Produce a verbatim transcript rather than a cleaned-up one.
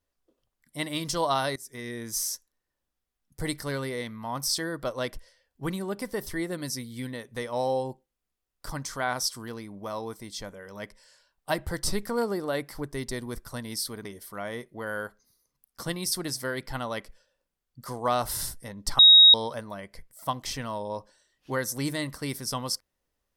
And Angel Eyes is pretty clearly a monster, but like when you look at the three of them as a unit, they all contrast really well with each other. Like I particularly like what they did with Clint Eastwood and Leaf, right? Where Clint Eastwood is very kind of like gruff and tumble and like functional, whereas Lee Van Cleef is almost